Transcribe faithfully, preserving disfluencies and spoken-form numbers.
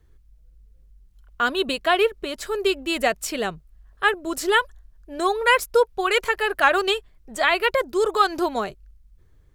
আমি বেকারির পেছন দিক দিয়ে যাচ্ছিলাম আর বুঝলাম নোংরার স্তূপ পড়ে থাকার কারণে জায়গাটা দুর্গন্ধময়।